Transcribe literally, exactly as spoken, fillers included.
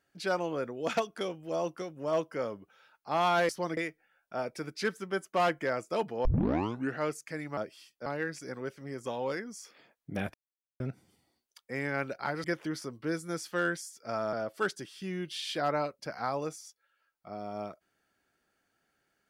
Gentlemen, welcome, welcome, welcome. I just want to get uh, to the Chips and Bits podcast. Oh boy. I'm your host, Kenny Myers, and with me as always, Matthew. And I just get through some business first. Uh, first, a huge shout out to Alice. Uh,